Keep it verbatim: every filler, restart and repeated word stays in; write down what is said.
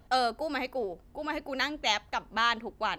เออกู้มาให้กูกู้มาให้กูนั่งแกร็บกลับบ้านทุกวัน